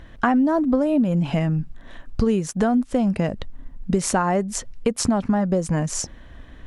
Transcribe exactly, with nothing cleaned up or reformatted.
I'm not blaming him. Please don't think it. Besides, it's not my business.